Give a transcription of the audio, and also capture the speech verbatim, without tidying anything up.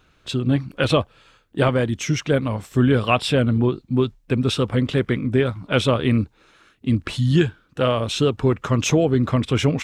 tiden, ikke? Altså, jeg har været i Tyskland og følge retssagerne mod, mod dem, der sidder på anklagebænken der. Altså en, en pige, der sidder på et kontor ved en koncentrations